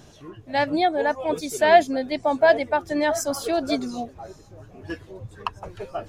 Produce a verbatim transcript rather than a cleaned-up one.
L'avenir de l'apprentissage ne dépend pas des partenaires sociaux, dites-vous.